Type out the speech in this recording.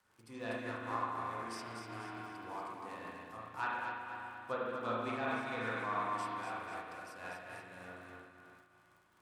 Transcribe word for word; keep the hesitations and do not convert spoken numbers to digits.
You do that now, probably every Sunday night, The Walking Dead. Um, I, I, but, but we have a theater in Amish that does that. And, uh,